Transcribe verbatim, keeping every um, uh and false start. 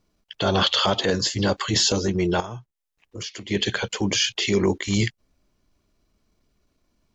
Danach trat er ins Wiener Priesterseminar und studierte Katholische Theologie.